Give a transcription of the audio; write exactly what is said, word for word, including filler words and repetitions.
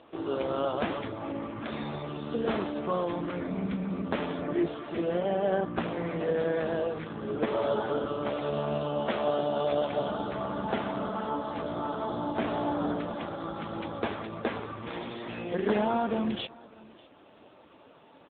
Рядом